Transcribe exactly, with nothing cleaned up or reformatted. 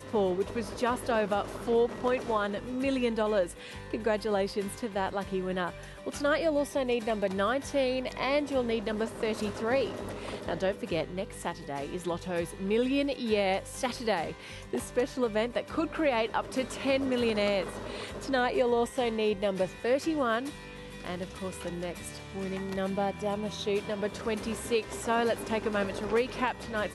Paul, which was just over four point one million dollars. Congratulations to that lucky winner. Well, tonight you'll also need number nineteen and you'll need number thirty-three. Now, don't forget, next Saturday is Lotto's Millionaire Saturday, the special event that could create up to ten millionaires. Tonight you'll also need number thirty-one and, of course, the next winning number down the chute, number twenty-six. So let's take a moment to recap tonight's